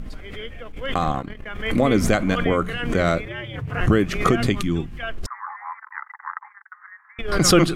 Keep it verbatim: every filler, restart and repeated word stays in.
Um, one is that network, that bridge could take you. And so